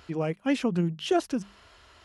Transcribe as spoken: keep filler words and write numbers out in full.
be like, I shall do just as